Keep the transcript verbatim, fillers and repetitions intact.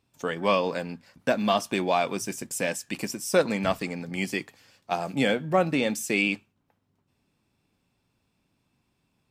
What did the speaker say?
very well, and that must be why it was a success, because it's certainly nothing in the music. Um, you know, Run D M C